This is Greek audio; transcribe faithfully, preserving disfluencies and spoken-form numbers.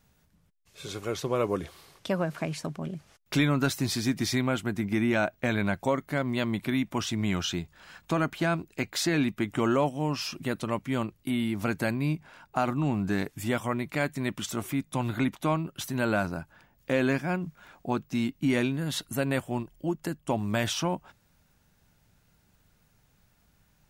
Σας ευχαριστώ πάρα πολύ. Και εγώ ευχαριστώ πολύ. Κλείνοντας την συζήτησή μας με την κυρία Έλενα Κόρκα, μια μικρή υποσημείωση. Τώρα πια εξέλιπε και ο λόγος για τον οποίο οι Βρετανοί αρνούνται διαχρονικά την επιστροφή των γλυπτών στην Ελλάδα. Έλεγαν ότι οι Έλληνες δεν έχουν ούτε το μέσο